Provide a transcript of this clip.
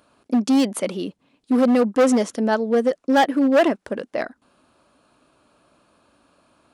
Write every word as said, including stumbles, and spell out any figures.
"Indeed," said he, "you had no business to meddle with it, let who would have put it there."